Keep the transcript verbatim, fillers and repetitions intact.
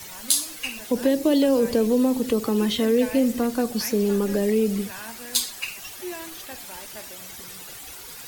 Upepo leo utavuma kutoka mashariki mpaka kusini magharibi.